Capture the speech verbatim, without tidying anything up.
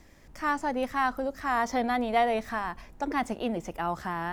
ค่ะสวัสดีค่ะคุณลูกค้าเชิญหน้านี้ได้เลยค่ะต้องการเช็คอินหรือเช็คเอาท์คะ